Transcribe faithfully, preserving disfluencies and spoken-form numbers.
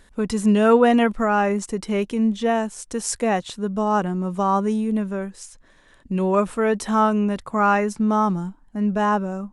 For 'tis no enterprise to take in jest to sketch the bottom of all the universe, nor for a tongue that cries Mama and Babbo.